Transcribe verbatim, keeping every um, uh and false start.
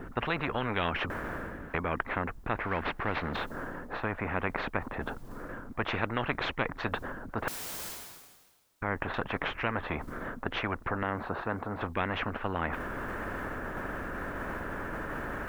that Lady Ongar should about Count Paterov's presence, Sophie had expected, but she had not expected that her to such extremity that she would pronounce a sentence of banishment for life.